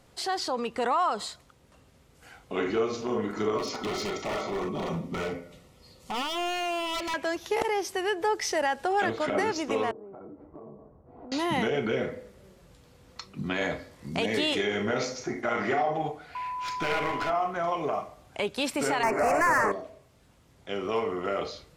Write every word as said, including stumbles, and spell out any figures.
Σας ο μικρός. Ο γιος μου μικρός, είκοσι επτά χρονών, ναι. Ω, να τον χαίρεστε, δεν το ήξερα τώρα, ευχαριστώ. Κοντεύει δηλαδή. Ναι, ναι, ναι. Ναι, ναι. Εκεί... και μέσα στην καρδιά μου φτερουγάνε όλα. Εκεί στη Σαρακίνα. Εδώ βεβαίως.